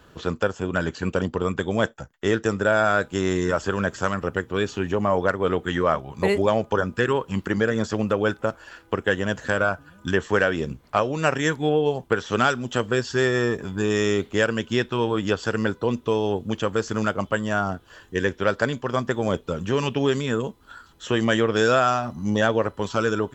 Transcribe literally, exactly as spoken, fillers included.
ausentarse de una elección tan importante como esta. Él tendrá que hacer un examen respecto de eso y yo me hago cargo de lo que yo hago. Nos Pero... jugamos por entero en primera y en segunda vuelta porque a Janet Jara le fuera bien. Aún a riesgo personal muchas veces de quedarme quieto y hacerme el tonto muchas veces en una campaña electoral tan importante como esta. Yo no tuve miedo, soy mayor de edad, me hago responsable de lo que